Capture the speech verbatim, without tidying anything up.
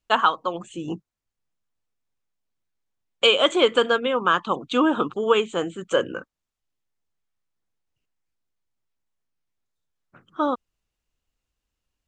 个好东西。诶，而且真的没有马桶就会很不卫生，是真的。哦，